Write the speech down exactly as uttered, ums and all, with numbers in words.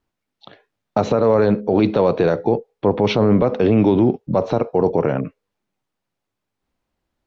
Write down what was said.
Azaroaren hogeita baterako proposamen bat egingo du Batzar Orokorrean.